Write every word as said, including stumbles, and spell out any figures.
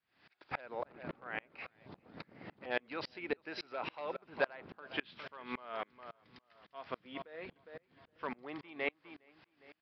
pedal and crank. And you'll see that this is a hub that I purchased from um, off of eBay from Windy Navy.